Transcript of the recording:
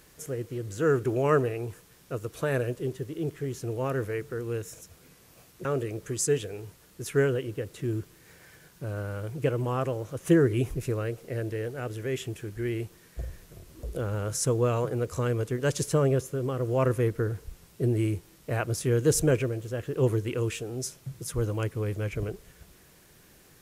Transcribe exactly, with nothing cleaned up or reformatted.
translate the observed warming of the planet into the increase in water vapor with astounding precision. It's rare that you get to uh, get a model, a theory, if you like, and an observation to agree uh, so well in the climate. That's just telling us the amount of water vapor in the atmosphere. This measurement is actually over the oceans. That's where the microwave measurement